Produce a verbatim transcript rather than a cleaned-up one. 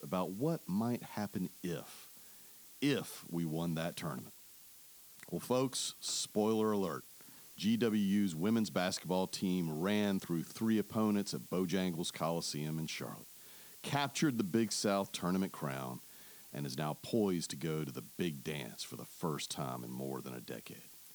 about what might happen if, if we won that tournament. Well, folks, spoiler alert, G W U's women's basketball team ran through three opponents at Bojangles Coliseum in Charlotte, captured the Big South tournament crown, and is now poised to go to the big dance for the first time in more than a decade.